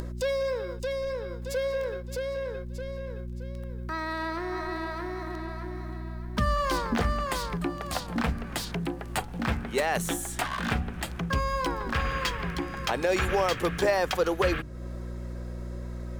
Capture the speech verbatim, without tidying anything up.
Yes. I know you weren't prepared for the way we